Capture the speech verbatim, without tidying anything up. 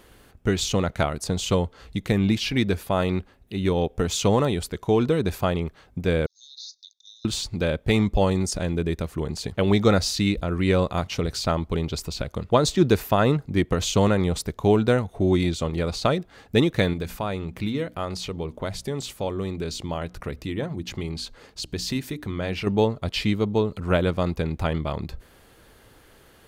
persona cards. And so you can literally define your persona, your stakeholder, defining the the pain points and the data fluency. And we're gonna see a real actual example in just a second. Once you define the persona and your stakeholder who is on the other side, then you can define clear answerable questions following the SMART criteria, which means specific, measurable, achievable, relevant, and time-bound.